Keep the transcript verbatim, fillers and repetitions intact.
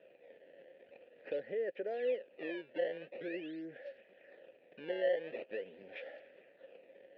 So here today we've been to Mill End Springs.